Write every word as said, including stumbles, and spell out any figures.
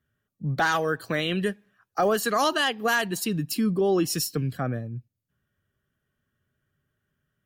Bauer claimed. I wasn't all that glad to see the two-goalie system come in.